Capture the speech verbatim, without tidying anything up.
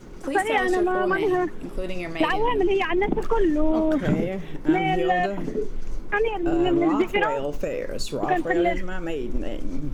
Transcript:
Please tell us your full name, including your maiden. Okay, I'm Hilda uh, Rothwell Ferris. Rothwell is my maiden name.